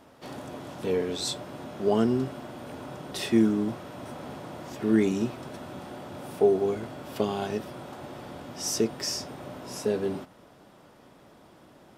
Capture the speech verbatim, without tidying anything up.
There's one, two, three, four, five, six, seven,